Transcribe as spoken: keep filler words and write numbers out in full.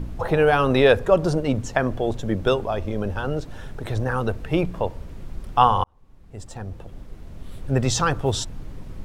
Looking around the earth, God doesn't need temples to be built by human hands, because now the people are his temple. And the disciples